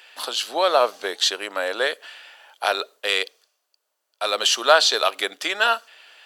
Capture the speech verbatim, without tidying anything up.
חשבו עליו בהקשרים האלה, על, על המשולש של ארגנטינה,